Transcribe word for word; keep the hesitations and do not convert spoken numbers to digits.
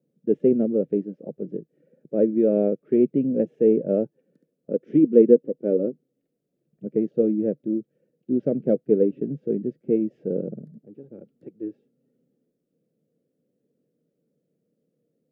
the same number of faces opposite. But if you are creating, let's say, a, a three-bladed propeller, okay, so you have to do some calculations. So in this case, uh, I'm just going to take this